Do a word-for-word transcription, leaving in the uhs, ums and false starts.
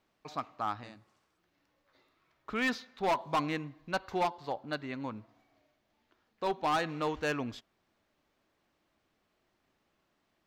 sakta hen Chris thuak bangin na thuak zo na diangun to pa in no te lung